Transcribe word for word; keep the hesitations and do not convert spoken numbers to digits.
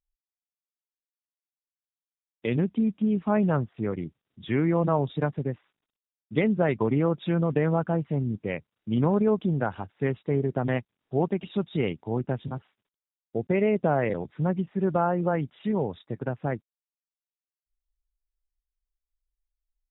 エヌティーティー ファイナンスより重要なお知らせです。現在ご利用中の電話回線にて未納料金が発生しているため、法的処置へ移行いたします。オペレーターへおつなぎする場合はいちを押してください。